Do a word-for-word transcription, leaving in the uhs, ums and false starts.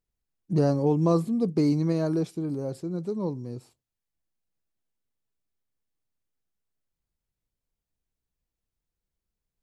Yani olmazdım da beynime yerleştirirlerse neden olmayız?